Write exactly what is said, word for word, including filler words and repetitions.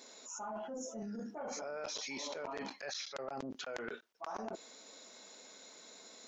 First he studied Esperanto.